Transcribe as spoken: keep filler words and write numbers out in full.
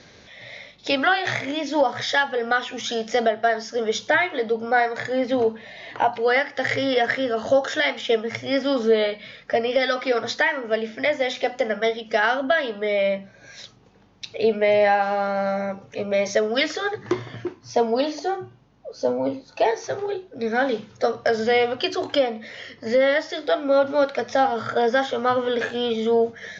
כי הם לא הכריזו עכשיו על משהו שייצא ב-אלפיים עשרים ושתיים, לדוגמה הם הכריזו, הפרויקט הכי הכי רחוק שלהם שהם הכריזו זה כנראה לא קיונה שתיים, אבל לפני זה יש קפטן אמריקה ארבע עם, עם, עם, עם סם ווילסון, סם ווילסון, סם ווילסון, כן סם ווילסון, נראה לי, טוב, אז בקיצור כן, זה סרטון מאוד מאוד קצר, הכרזה שמרוול הכריזו